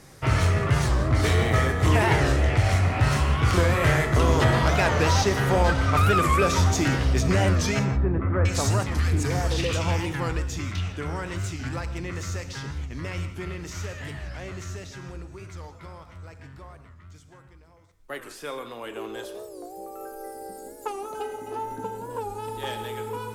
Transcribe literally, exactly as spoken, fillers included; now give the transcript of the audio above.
That shit for him, I'm finna flush it to you. There's nothing G's in the threats, I rush it to you. Had to let a homie run it to you. They're running to you like an intersection. And now you've been intercepted. I ain't a session when the weeds all gone. Like a garden, just working the hose. Break a solenoid on this one. Yeah, nigga.